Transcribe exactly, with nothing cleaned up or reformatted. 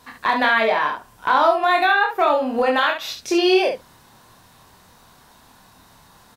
Anaya. Oh my god, from Wenatchee